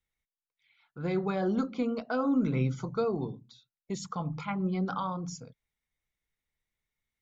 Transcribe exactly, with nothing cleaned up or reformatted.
"They were looking only for gold," his companion answered.